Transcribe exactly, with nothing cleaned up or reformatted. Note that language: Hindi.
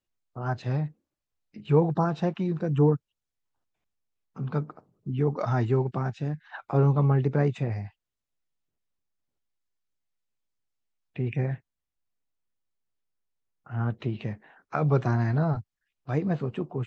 पांच है। योग पांच है कि उनका जोड़, उनका योग, हाँ योग पांच है और उनका मल्टीप्लाई छह है। ठीक है। हाँ ठीक है। अब बताना है ना। भाई मैं सोचू